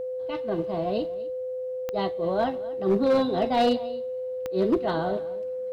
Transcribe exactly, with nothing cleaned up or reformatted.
các đoàn thể và của đồng hương ở đây yểm trợ